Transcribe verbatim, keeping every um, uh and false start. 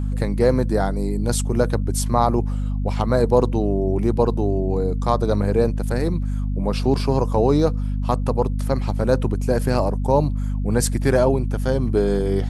كان جامد يعني، الناس كلها كانت بتسمع له. وحماقي برضو ليه برضو قاعدة جماهيرية انت فاهم، ومشهور شهرة قوية. حتى برضو فاهم حفلاته بتلاقي فيها ارقام، وناس كتيرة قوي انت فاهم